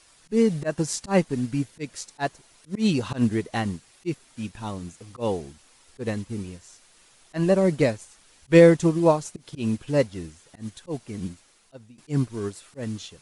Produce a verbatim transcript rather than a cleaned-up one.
bid that the stipend be fixed at three hundred and fifty pounds of gold, good Anthemius, and let our guests bear to Ruas the king pledges and tokens of the emperor's friendship.